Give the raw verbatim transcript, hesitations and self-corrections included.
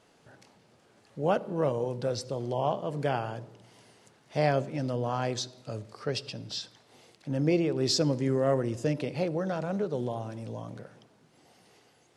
What role does the law of God have in the lives of Christians? And immediately some of you are already thinking, hey, we're not under the law any longer.